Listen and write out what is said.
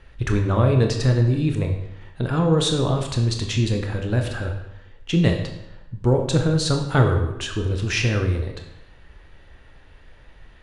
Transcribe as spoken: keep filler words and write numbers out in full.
Between nine and ten in the evening, an hour or so after Mister Cheeseegg had left her, Jeanette brought to her some arrowroot with a little sherry in it.